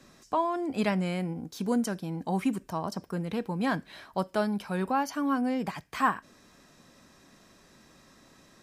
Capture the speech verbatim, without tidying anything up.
spawn이라는 기본적인 어휘부터 접근을 해보면 어떤 결과 상황을 나타